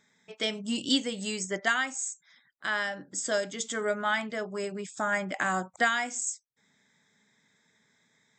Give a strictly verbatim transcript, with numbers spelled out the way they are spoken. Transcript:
Then you either use the dice. Um, so just a reminder where we find our dice.